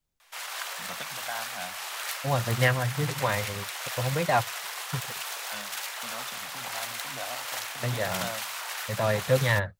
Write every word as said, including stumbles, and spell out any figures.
Mà tất Việt Nam hả? Đúng rồi, Việt Nam thôi, chứ nước ngoài thì tôi không biết đâu. À, cái đó chỉ Việt Nam cũng đỡ. Bây giờ, để tôi trước nha.